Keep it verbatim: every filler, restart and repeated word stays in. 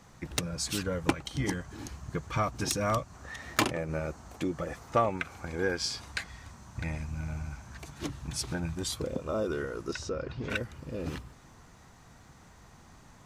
Put a screwdriver like here, you could pop this out and uh, do it by thumb like this, and, uh, and spin it this way on either this side here, and